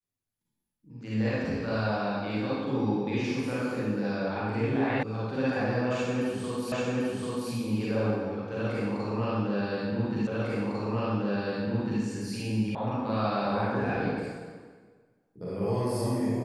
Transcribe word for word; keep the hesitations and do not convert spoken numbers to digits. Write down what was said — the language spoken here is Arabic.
دي اللي هي بتبقى بيحطوا بيشووا الفراخ في ال- على الجريل عادي، ويحط لك عليها بقى شوية صوصات شوية صوصات صيني كده، ويحط لك المكرونة ال- النودلز لك المكرونة ال- النودلز الصيني دي، عمرك ما عدت عليك؟ ده اللي هو نظام ايه